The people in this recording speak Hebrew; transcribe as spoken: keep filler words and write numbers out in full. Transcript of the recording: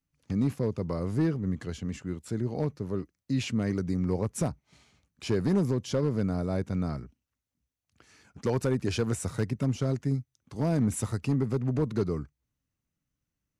הניפה אותה באוויר, במקרה שמישהו ירצה לראות, אבל איש מהילדים לא רצה. כשהבינה זאת, שבה ונעלה את הנעל. את לא רוצה להתיישב לשחק איתם, שאלתי? את רואה, הם משחקים בבית בובות גדול.